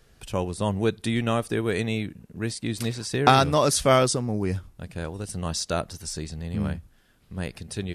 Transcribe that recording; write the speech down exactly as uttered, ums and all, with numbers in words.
patrol was on. Do you know if there were any rescues necessary? Uh, not as far as I'm aware. Okay, well, that's a nice start to the season anyway. Mm. May it continue.